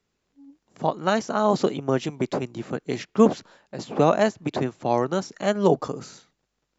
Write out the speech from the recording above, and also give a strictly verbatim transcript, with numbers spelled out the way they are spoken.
fault lines are also emerging between different age groups as well as between foreigners and locals